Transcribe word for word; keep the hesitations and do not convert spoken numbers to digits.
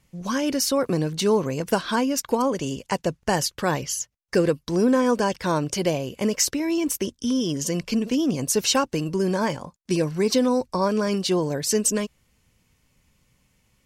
Wide assortment of jewelry of the highest quality at the best price. Go to Blue Nile dot com today and experience the ease and convenience of shopping Blue Nile, the original online jeweler since nineteen